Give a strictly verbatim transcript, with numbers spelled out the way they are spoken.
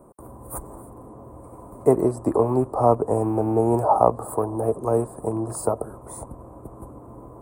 It is the only pub and the main hub for nightlife in the suburbs.